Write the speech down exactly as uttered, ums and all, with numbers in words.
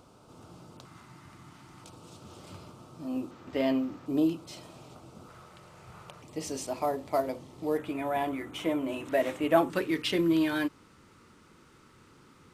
And then meat. This is the hard part of working around your chimney, but if you don't put your chimney on